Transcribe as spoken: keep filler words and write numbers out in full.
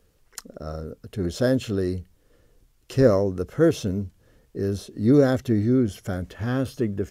uh, to essentially kill the person is you have to use fantastic